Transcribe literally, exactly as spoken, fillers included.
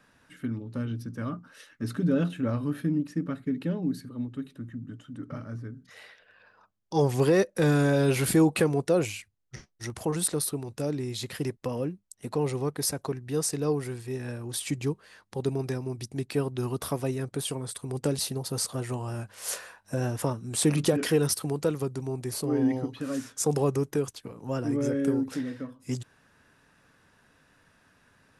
tu fais le montage, et cetera. Est-ce que derrière, tu l'as refait mixer par quelqu'un ou c'est vraiment toi qui t'occupes de tout de A à Z? En vrai, euh, je fais aucun montage. Je prends juste l'instrumental et j'écris les paroles. Et quand je vois que ça colle bien, c'est là où je vais euh, au studio pour demander à mon beatmaker de retravailler un peu sur l'instrumental. Sinon, ça sera genre, euh, euh, enfin, celui qui a Copy... créé l'instrumental va demander Ouais, les son, copyrights. son droit d'auteur, tu vois. Voilà, Ouais, exactement. ok, d'accord. Et